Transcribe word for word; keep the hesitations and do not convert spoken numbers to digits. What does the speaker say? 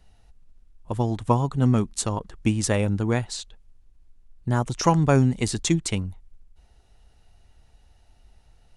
of old Wagner, Mozart, Bizet and the rest. Now the trombone is a tooting.